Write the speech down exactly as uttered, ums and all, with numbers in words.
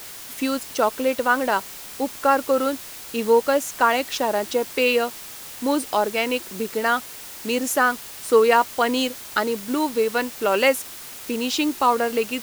fuse chocolate वांगडा, उपकार करून इव्होकस काळे क्षाराचें पेय, मूझ ऑर्गेनिक भिकणा, मिरसांग सोया पनीर आनी blue heaven flawless finishing powder लेगीत